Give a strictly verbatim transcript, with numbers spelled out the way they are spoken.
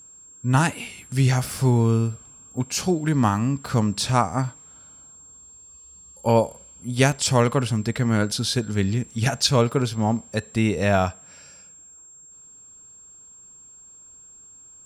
Nej, vi har fået utrolig mange kommentarer, og jeg tolker det som, det kan man jo altid selv vælge, jeg tolker det som om, at det er